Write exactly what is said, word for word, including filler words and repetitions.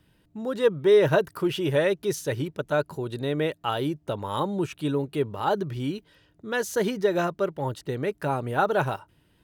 मुझे बेहद खुशी है कि सही पता खोजने में आई तमाम मुश्किलों के बाद भी मैं सही जगह पर पहुँचने में कामयाब रहा।